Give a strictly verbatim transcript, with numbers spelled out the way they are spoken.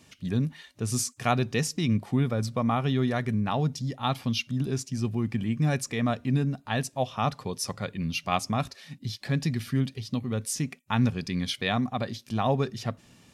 spielen. Das ist gerade deswegen cool, weil Super Mario ja genau die Art von Spiel ist, die sowohl GelegenheitsgamerInnen als auch Hardcore-ZockerInnen Spaß macht. Ich könnte gefühlt echt noch über zig andere Dinge schwärmen, aber ich glaube, ich habe